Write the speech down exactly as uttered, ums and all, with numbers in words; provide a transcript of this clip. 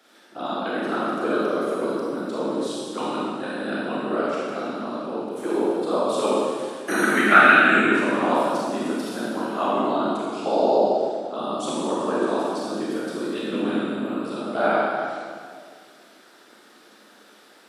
Um, every time I pick up a foot, and it's always going in, in that one direction, kind of uh, the field opens up. So we kind of knew from an offensive defensive standpoint how we wanted to haul um, some of our plays offensively, defensively into the wind when it was in our back.